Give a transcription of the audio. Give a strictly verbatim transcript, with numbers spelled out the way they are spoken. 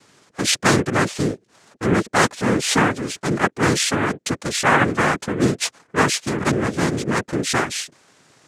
to decide how to reach rescue and possess.